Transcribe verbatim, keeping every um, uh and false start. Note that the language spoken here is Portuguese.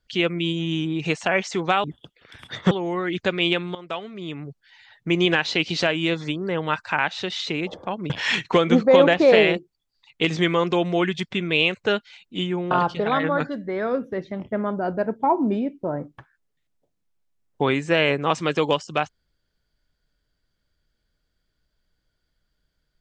que ia me ressarcir o valor e também ia me mandar um mimo. Menina, achei que já ia vir, né, uma caixa cheia de palmito. E Quando, veio quando o é fé, quê? eles me mandou molho de pimenta e um. Ai, Ah, que pelo amor raiva. de Deus, eles tinham que ter mandado era o palmito, ó. Pois é, nossa, mas eu gosto